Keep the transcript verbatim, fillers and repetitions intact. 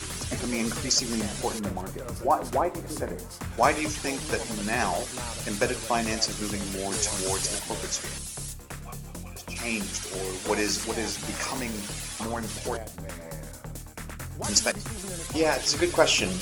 becoming increasingly important in the market. Why, why do you think that is? Why do you think that now embedded finance is moving more towards the corporate sphere? What has changed, or what is what is becoming more important? Yeah, it's a good question.